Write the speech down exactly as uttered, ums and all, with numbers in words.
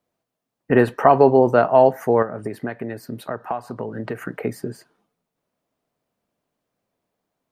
It is probable that all four of these mechanisms are possible in different cases.